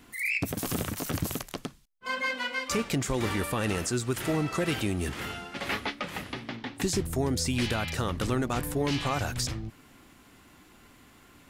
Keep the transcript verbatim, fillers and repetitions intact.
Take control of your finances with Forum Credit Union. Visit forum c u dot com to learn about Forum products.